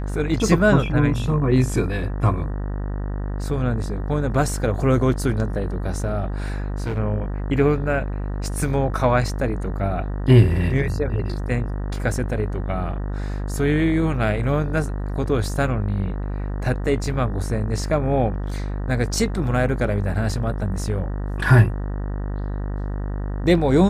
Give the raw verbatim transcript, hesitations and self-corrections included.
それ一番のために。した方がいいですよね、多分。そうなんですよ。こんなバスから転げ落ちそうになったりとかさ、そのいろんな質問を交わしたりとか、ええ、ミュージアムで自伝聞かせたりとか、そういうようないろんなことをしたのに、たったいちまんごせんえんで、しかもなんかチップもらえるからみたいな話もあったんですよ。はい。でもよ